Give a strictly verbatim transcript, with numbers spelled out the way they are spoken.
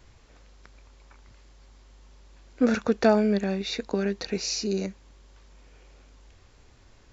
воркута умирающий город россии